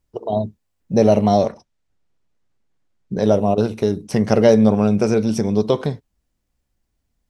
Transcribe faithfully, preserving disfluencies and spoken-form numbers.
armador- del armador. El armador es el que se encarga de normalmente hacer el segundo toque.